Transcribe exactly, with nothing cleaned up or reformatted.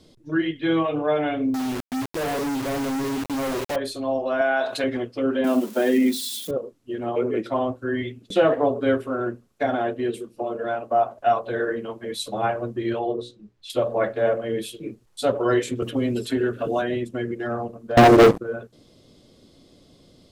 redoing, running utilities on the roof, you know, replacing all that, taking it clear down to base, you know, the concrete. Several different kind of ideas were floating around about out there, you know, maybe some island deals and stuff like that, maybe some separation between the two different lanes, maybe narrowing them down a little bit.